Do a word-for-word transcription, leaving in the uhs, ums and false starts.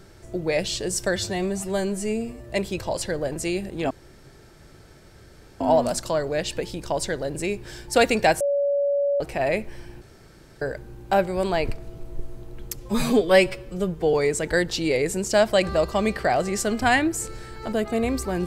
Wish, his first name is Lindsay, and he calls her Lindsay. You know, all of us call her Wish, but he calls her Lindsay. So I think that's okay. Everyone, like, like the boys, like our G As and stuff, like they'll call me Krausie sometimes. I'm like, my name's Lindsay.